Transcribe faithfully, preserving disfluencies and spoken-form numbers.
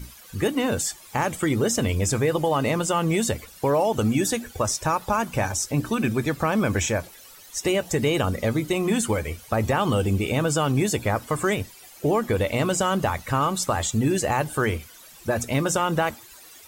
Good news. Ad-free listening is available on Amazon Music for all the music plus top podcasts included with your Prime membership. Stay up to date on everything newsworthy by downloading the Amazon Music app for free or go to amazon.com slash news ad free. That's Amazon.